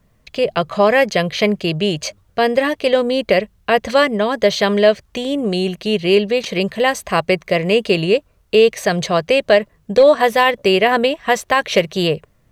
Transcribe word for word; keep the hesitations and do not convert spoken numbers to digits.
के अखौरा जंक्शन के बीच पंद्रह किलोमीटर अथवा नौ दशमलव तीन मील की रेलवे श्रृंखला स्थापित करने के लिए एक समझौते पर दो हजार तेरह में हस्ताक्षर किए।